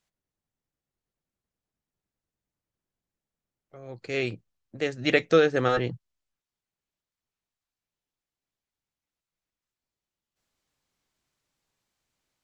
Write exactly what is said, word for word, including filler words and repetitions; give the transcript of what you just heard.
Ok, des- directo desde Madrid.